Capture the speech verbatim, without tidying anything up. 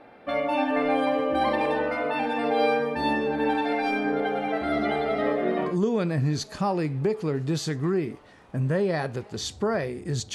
Lewin and his colleague Bickler disagree, and they add that the spray is